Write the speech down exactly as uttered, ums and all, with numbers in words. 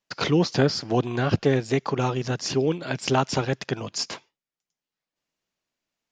Klosters wurden nach der Säkularisation als Lazarett genutzt.